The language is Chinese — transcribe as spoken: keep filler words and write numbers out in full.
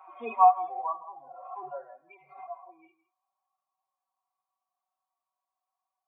这方有关部门负责人另行的会议。